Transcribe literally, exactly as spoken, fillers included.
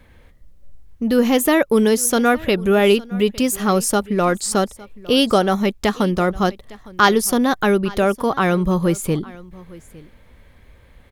দুহেজাৰ ঊনৈছ চনৰ ফেব্ৰুৱাৰীত ব্ৰিটিছ হাউছ অৱ লৰ্ডছত এই গণহত্যা সন্দৰ্ভত আলোচনা আৰু বিতৰ্ক আৰম্ভ হৈছিল।